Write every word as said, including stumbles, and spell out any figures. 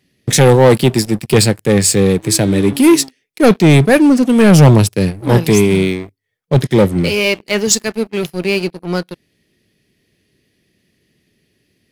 ξέρω εγώ, εκεί τις δυτικές ακτές ε, της Αμερικής και ό,τι παίρνουμε θα το μοιραζόμαστε. Ό,τι, ό,τι κλέβουμε. Ε, έδωσε κάποια πληροφορία για το κομμάτι του.